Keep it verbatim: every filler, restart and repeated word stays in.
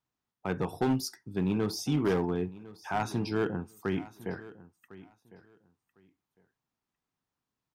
by the Khumsk-Venino Sea Railway passenger and freight ferry.